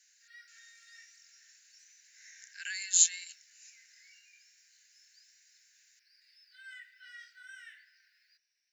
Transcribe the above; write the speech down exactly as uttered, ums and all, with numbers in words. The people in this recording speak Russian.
Рыжий.